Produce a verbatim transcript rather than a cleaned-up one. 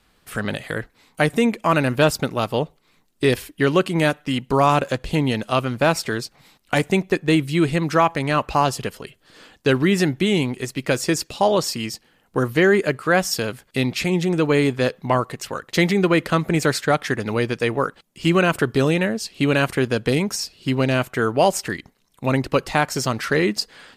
for a minute here. I think on an investment level, if you're looking at the broad opinion of investors, I think that they view him dropping out positively. The reason being is because his policies were very aggressive in changing the way that markets work, changing the way companies are structured and the way that they work. He went after billionaires, he went after the banks, he went after Wall Street, wanting to put taxes on trades,